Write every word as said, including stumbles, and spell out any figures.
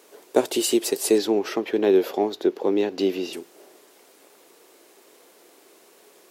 participe cette saison au championnat de France de première division.